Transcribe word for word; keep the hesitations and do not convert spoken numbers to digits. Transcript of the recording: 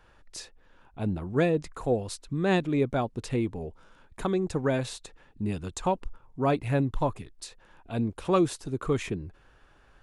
and the red coursed madly about the table, coming to rest near the top right-hand pocket and close to the cushion.